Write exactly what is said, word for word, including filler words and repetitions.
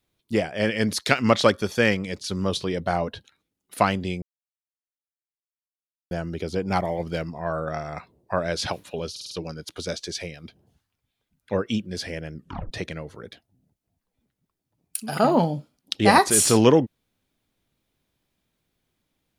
Yeah, and, and it's kind of much like The Thing, it's mostly about finding them because it, not all of them are uh, are as helpful as the one that's possessed his hand or eaten his hand and taken over it. Oh, yeah, it's, it's a little